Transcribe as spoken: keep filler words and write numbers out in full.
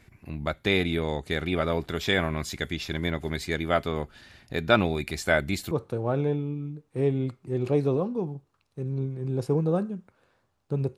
un batterio che arriva da oltreoceano, non si capisce nemmeno come sia arrivato eh, da noi, che sta distruggendo. Igual el, el, el rey Dodongo en, en la segunda dungeon, donde